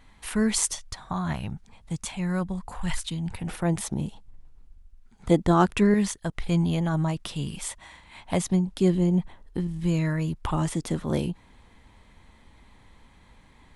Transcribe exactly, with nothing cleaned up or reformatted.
first time the terrible question confronts me. The doctor's opinion on my case has been given very positively.